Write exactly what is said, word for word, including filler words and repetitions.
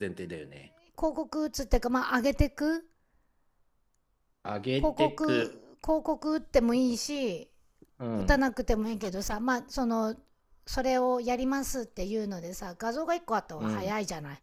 前提だよね。広告打つっていうか、まあ上げてく上げてく広告広告打ってもいいし、うん、打たなくてもいいけどさ、まあそのそれをやりますっていうのでさ、画像がいっこあった方が早いじゃない、